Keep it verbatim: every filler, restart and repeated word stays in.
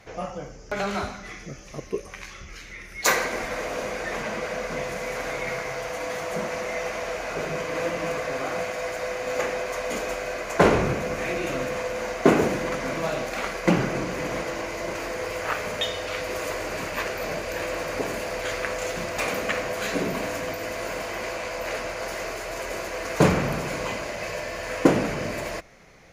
up.